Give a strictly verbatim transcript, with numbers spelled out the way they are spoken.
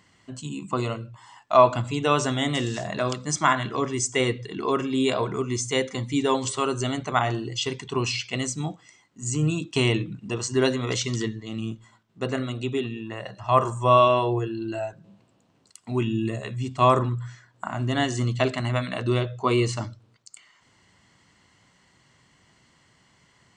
انتي فيرال. اه كان في دواء زمان ال- لو تسمع عن الاورلي ستات الاورلي او الاورلي ستات، كان في دواء مستورد زمان تبع ال- شركة روش، كان اسمه زينيكال ده، بس دلوقتي ما بقاش ينزل يعني. بدل ما نجيب ال- الهارفا وال والفيتارم، عندنا الزينيكال كان هيبقى من الادوية كويسة.